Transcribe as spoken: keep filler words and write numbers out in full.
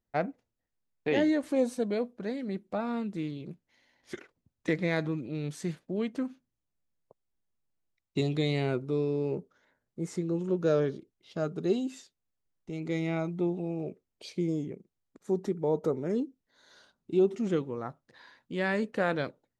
sabe? E aí Sei. eu fui receber o prêmio, pá, de ter ganhado um circuito, tinha ganhado em segundo lugar xadrez, tinha ganhado acho que futebol também e outro jogo lá. E aí, cara.